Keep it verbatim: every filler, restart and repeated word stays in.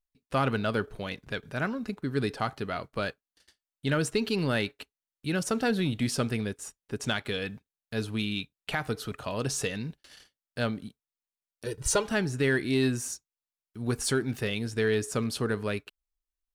thought of another point that, that I don't think we really talked about, but, you know, I was thinking like, you know, sometimes when you do something that's, that's not good, as we Catholics would call it, a sin, um, sometimes there is, with certain things, there is some sort of like